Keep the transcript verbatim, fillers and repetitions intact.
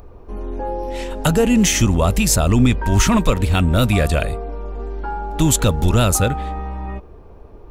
अगर इन शुरुआती सालों में पोषण पर ध्यान न दिया जाए तो उसका बुरा असर